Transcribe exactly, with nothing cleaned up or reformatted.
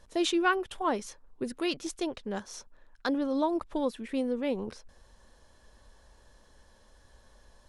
though she rang twice, with great distinctness, and with a long pause between the rings.